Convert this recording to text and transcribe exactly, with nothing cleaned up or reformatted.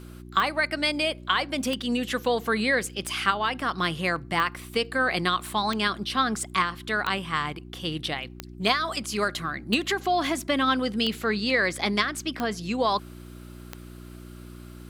I recommend it. I've been taking Nutrafol for years. It's how I got my hair back thicker and not falling out in chunks after I had K J. Now it's your turn. Nutrafol has been on with me for years, and that's because you all